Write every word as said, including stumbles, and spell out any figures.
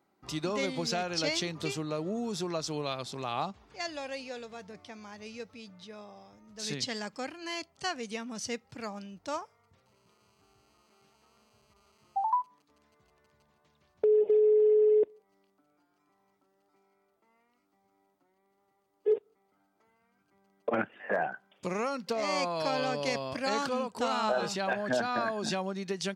Dove posare l'accento sulla U, sulla, sulla, sulla A? E allora io lo vado a chiamare, io piglio dove sì. c'è la cornetta, vediamo se è pronto. Buonasera. Pronto? Eccolo che è pronto. Eccolo qua, siamo, ciao, siamo di De Gian